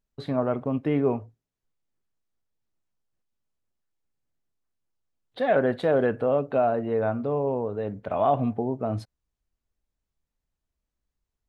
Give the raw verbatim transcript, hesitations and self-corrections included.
Sin hablar contigo. Chévere, chévere, todo acá llegando del trabajo, un poco cansado.